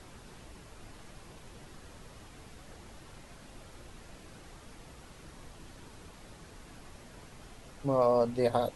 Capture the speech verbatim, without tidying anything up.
ما دي حاجة.